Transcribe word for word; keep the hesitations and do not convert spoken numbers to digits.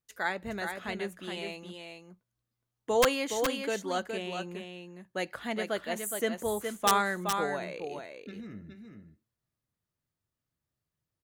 describe him describe as kind him of as being, kind of being boyishly, boyishly good looking, good looking, like kind like, of like kind a, of like simple a simple farm, farm boy. boy. Mm-hmm. Mm-hmm.